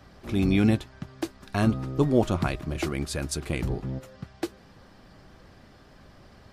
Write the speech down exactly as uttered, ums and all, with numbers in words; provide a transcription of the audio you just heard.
clean unit, and the water height measuring sensor cable.